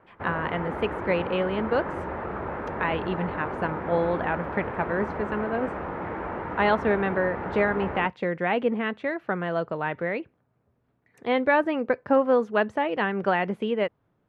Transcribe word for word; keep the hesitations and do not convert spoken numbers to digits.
uh, and the sixth grade Alien books. I even have some old out-of-print covers for some of those. I also remember Jeremy Thatcher Dragon Hatcher from my local library. And browsing Brooke Colville's website, I'm glad to see that